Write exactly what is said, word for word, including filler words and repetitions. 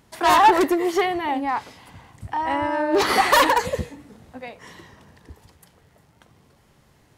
vragen moeten verzinnen. Ja. Um. Oké. Okay.